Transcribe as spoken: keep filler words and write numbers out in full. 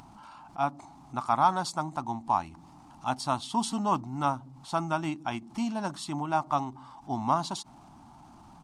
at nakaranas ng tagumpay. At sa susunod na sandali ay tila nagsimula kang umasa